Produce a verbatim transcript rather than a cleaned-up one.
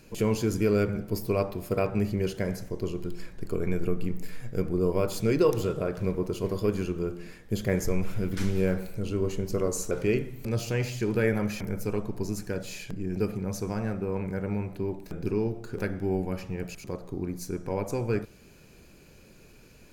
Wciąż jest wiele postulatów radnych i mieszkańców o to, żeby te kolejne drogi budować. No i dobrze, tak, no bo też o to chodzi, żeby mieszkańcom w gminie żyło się coraz lepiej. Na szczęście udaje nam się co roku pozyskać dofinansowania do remontu dróg. Tak było właśnie w przypadku ulicy Pałacowej.